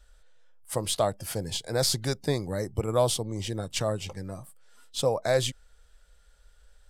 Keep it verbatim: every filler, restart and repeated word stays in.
from start to finish. And that's a good thing, right? But it also means you're not charging enough. So as you